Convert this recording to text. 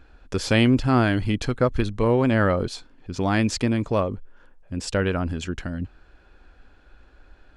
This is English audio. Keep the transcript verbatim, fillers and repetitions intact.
At the same time, he took up his bow and arrows, his lion skin and club, and started on his return.